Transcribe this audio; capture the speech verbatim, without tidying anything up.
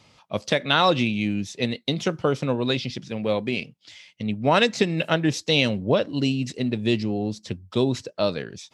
of technology use in interpersonal relationships and well-being. And he wanted to understand what leads individuals to ghost others.